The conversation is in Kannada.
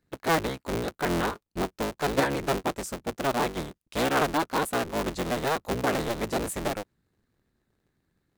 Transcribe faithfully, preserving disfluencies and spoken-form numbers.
ಪಿಕ್ಕಾಡಿ ಕುಂಜಕ್ಕಣ್ಣ ಮತ್ತು ಕಲ್ಯಾಣಿ ದಂಪತಿ ಸುಪುತ್ರರಾಗಿ ಕೇರಳದ ಕಾಸರಗೋಡು ಜಿಲ್ಲೆಯ ಕುಂಬಳೆಯಲ್ಲಿ ಜನಿಸಿದರು.